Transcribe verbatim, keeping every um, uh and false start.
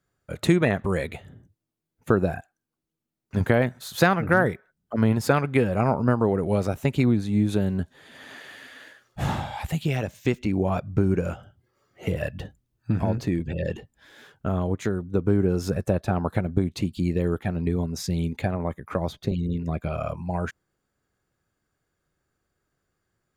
a tube amp rig for that. Okay. Sounded mm-hmm. great. I mean, it sounded good. I don't remember what it was. I think he was using, I think he had a fifty watt Buddha head, mm-hmm. all tube head, uh, which are the Buddhas at that time were kind of boutique-y. They were kind of new on the scene, kind of like a cross between like a Marshall